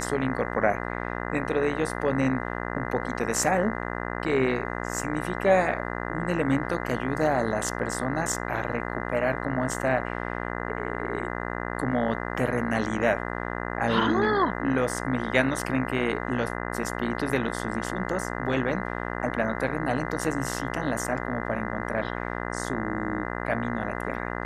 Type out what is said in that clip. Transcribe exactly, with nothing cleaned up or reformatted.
suele incorporar. Dentro de ellos ponen un poquito de sal, que significa un elemento que ayuda a las personas a recuperar como esta eh, como terrenalidad. Al, ah. Los mexicanos creen que los espíritus de los, sus difuntos vuelven al plano terrenal, entonces necesitan la sal como para encontrar su camino a la tierra.